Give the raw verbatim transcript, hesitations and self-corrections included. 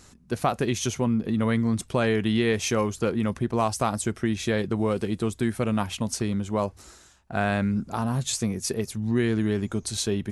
the fact that he's just won, you know, England's Player of the Year shows that, you know, people are starting to appreciate the work that he does do for the national team as well. Um, and I just think it's it's really, really good to see.